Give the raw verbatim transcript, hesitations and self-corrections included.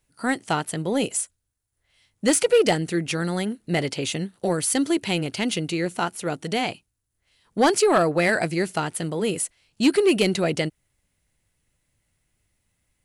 current thoughts and beliefs. This could be done through journaling, meditation, or simply paying attention to your thoughts throughout the day. Once you are aware of your thoughts and beliefs, you can begin to identify